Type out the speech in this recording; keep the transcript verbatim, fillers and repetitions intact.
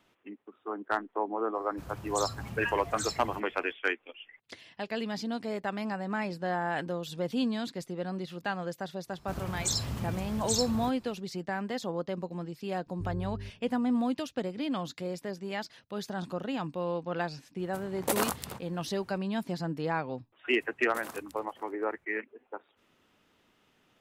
incluso en canto ao modelo organizativo da gente, e, polo tanto, estamos moi satisfeitos. Alcalde, imagino que tamén, ademais da, dos veciños que estiveron disfrutando destas festas patronais, tamén houve moitos visitantes, houve tempo, como dicía, acompañou, e tamén moitos peregrinos que estes días pois transcorrían po, por las cidades de Tui eh, no seu camiño hacia Santiago. Sí, efectivamente, non podemos olvidar que estas